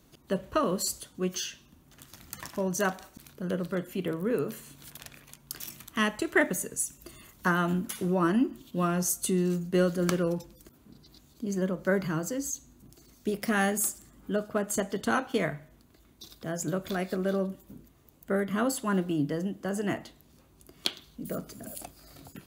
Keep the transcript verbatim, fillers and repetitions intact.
The post, which holds up the little bird feeder roof, had two purposes. Um, one was to build a little, these little bird houses, because look what's at the top here. Does look like a little birdhouse wannabe, doesn't doesn't it? We built uh,